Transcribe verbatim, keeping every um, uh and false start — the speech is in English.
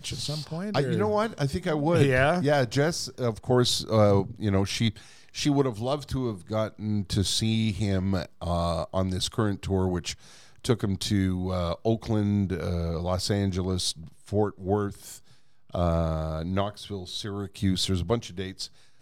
at some point? I, you know what? I think I would. Yeah? Yeah, Jess, of course, uh, you know, she she would have loved to have gotten to see him uh, on this current tour, which took him to uh, Oakland, uh, Los Angeles, Fort Worth, uh, Knoxville, Syracuse. There's a bunch of dates.